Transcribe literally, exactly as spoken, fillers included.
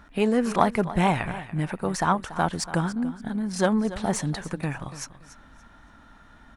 He lives like a bear, never goes out without his gun, and is only pleasant with the girls.